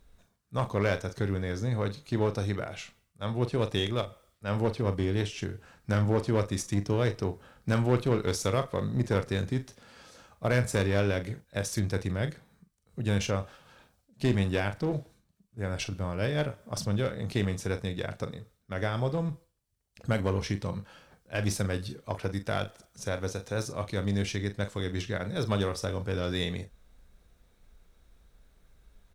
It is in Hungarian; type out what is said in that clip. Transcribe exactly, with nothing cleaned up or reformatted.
Na, akkor lehetett körülnézni, hogy ki volt a hibás. Nem volt jó a tégla? Nem volt jó a béléscső? Nem volt jó a tisztítóajtó? Nem volt jól összerakva? Mi történt itt? A rendszer jelleg ezt szünteti meg, ugyanis a kéménygyártó, ilyen esetben a Leyer, azt mondja, én kéményt szeretnék gyártani. Megálmodom, megvalósítom, elviszem egy akkreditált szervezethez, aki a minőségét meg fogja vizsgálni. Ez Magyarországon például az é em i.